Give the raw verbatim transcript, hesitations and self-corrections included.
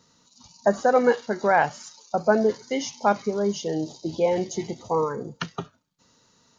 As settlement progressed, abundant fish populations began to decline.